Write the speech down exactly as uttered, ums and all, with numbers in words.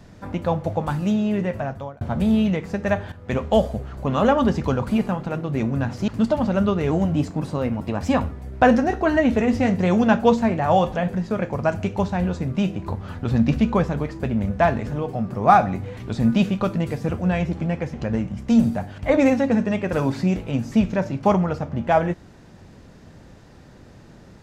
un poco más libre para toda la familia, etcétera. Pero ojo, cuando hablamos de psicología estamos hablando de una sí, no estamos hablando de un discurso de motivación. Para entender cuál es la diferencia entre una cosa y la otra, es preciso recordar qué cosa es lo científico. Lo científico es algo experimental, es algo comprobable. Lo científico tiene que ser una disciplina que se aclare distinta. Evidencia que se tiene que traducir en cifras y fórmulas aplicables